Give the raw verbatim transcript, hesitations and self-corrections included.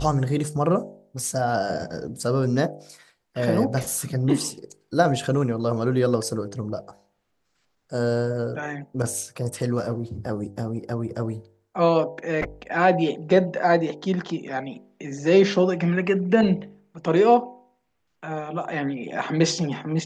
طبعا من غيري في مرة، بس آه، بسبب ما. آه، خانوك. بس كان نفسي. لا مش خانوني والله، هم قالوا لي يلا وصلوا، قلت لهم لا. آه، تمام. بس كانت حلوة قوي قوي قوي قوي قوي. اه آه، قاعد ي- بجد قاعد يحكي لك يعني ازاي الشاطئ جميلة جدا بطريقة. آه لا يعني حمسني حمسني